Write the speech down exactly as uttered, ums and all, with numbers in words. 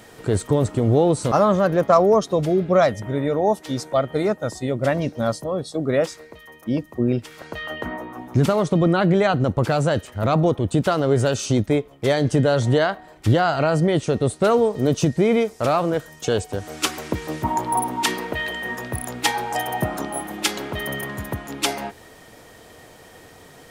с конским волосом. Она нужна для того, чтобы убрать с гравировки, из портрета, с ее гранитной основы всю грязь и пыль. Для того, чтобы наглядно показать работу титановой защиты и антидождя, я размечу эту стелу на четыре равных части.